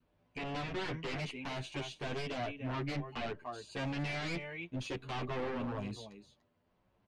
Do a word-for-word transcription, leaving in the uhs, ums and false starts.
A number of Danish pastors studied at Morgan Park Seminary in Chicago, Illinois.